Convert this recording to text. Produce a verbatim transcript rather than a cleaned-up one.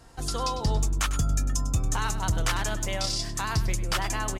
So I popped a lot of pills. I feel you like I will.